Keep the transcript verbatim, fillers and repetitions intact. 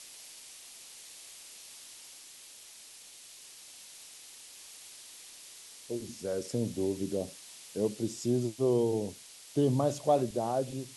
Pois é, sem dúvida. Eu preciso ter mais qualidade